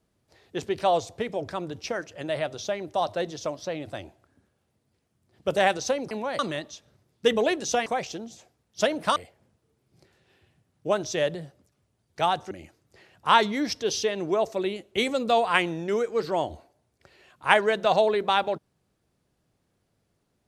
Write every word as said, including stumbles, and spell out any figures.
It's because people come to church and they have the same thought. They just don't say anything. But they have the same comments. They believe the same questions, same comments. One said, God for me. I used to sin willfully even though I knew it was wrong. I read the Holy Bible